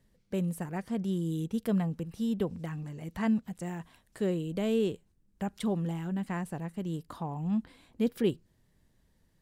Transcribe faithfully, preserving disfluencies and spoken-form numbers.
เป็นสารคดีที่กำลังเป็นที่โด่งดังหลายๆท่านอาจจะเคยได้รับชมแล้วนะคะสารคดีของ Netflix